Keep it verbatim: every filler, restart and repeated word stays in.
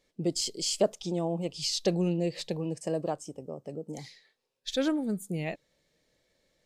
być świadkinią jakichś szczególnych, szczególnych celebracji tego, tego dnia? Szczerze mówiąc nie.